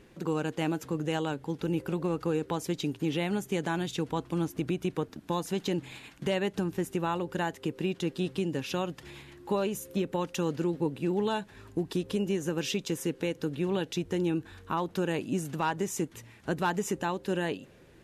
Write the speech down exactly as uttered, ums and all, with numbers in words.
Odgovora tematskog dela kulturnih krugova koji je posvećen književnosti, a danas će u potpunosti biti posvećen devetom festivalu kratke priče Kikinda Short, koji je počeo drugog jula u Kikindi, završit će se petog jula čitanjem autora iz dvadeset, dvadeset autora